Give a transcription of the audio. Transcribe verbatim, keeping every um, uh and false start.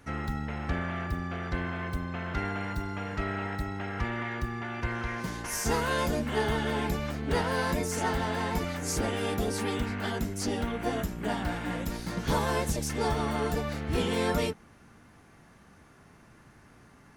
Silent night, not inside. Sleigh bells ring until the night. Hearts explode, here we